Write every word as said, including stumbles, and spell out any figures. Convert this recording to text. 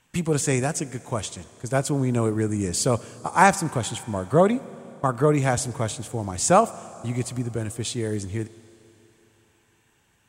people to say, that's a good question, because that's when we know it really is. So I have some questions for Mark Grody. Mark Grody has some questions for myself. You get to be the beneficiaries and hear